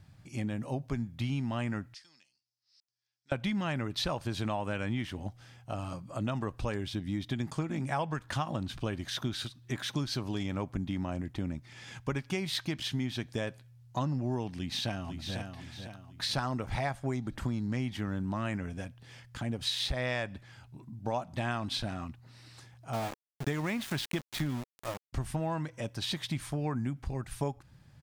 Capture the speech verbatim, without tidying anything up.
in an open D minor tuning. Now, D minor itself isn't all that unusual. Uh, a number of players have used it, including Albert Collins played exclusive, exclusively in open D minor tuning. But it gave Skip's music that unworldly sound, sound, that sound, sound of halfway between major and minor, that kind of sad, brought down sound. Uh, they arranged for Skip to uh, perform at the sixty-four Newport Folk